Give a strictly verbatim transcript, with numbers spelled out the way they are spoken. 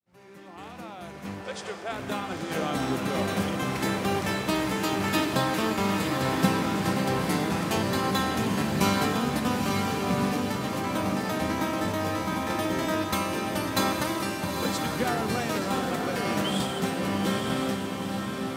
Mister Pat Donahue on the show.